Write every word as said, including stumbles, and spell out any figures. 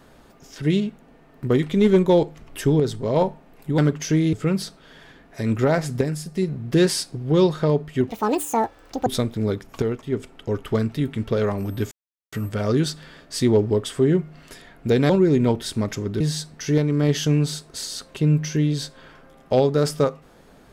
three, but you can even go two as well. You dynamic tree difference and grass density. This will help your performance. So put something like thirty or twenty. You can play around with different values, see what works for you. Then I don't really notice much of these tree animations, skin trees, all that stuff.